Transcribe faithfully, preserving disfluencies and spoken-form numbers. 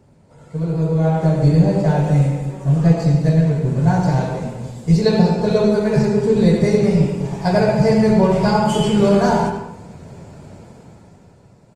केवल भगवान का विरह चाहते हैं, उनका चिंतन में डूबना चाहते हैं। इसलिए भक्त लोग तो मेरे से कुछ लेते ही नहीं। अगर मैं बोलता हूँ कुछ लो ना,